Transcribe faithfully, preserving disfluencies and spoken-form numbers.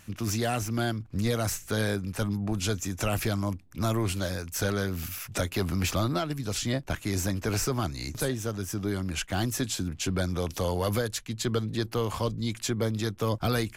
entuzjazmem. Nieraz te, ten budżet trafia no, na różne cele takie wymyślone, no ale widocznie takie jest zainteresowanie. I tutaj zadecydują mieszkańcy, czy, czy będą to ławeczki, czy będzie to chodnik, czy będzie to alejka